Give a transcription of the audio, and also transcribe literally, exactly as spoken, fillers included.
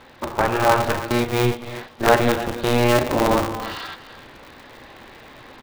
final answer के भी जारी हो चुके हैं और